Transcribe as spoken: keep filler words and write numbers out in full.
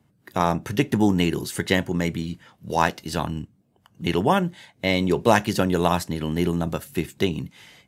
um, predictable needles. For example, maybe white is on needle one and your black is on your last needle, needle number fifteen.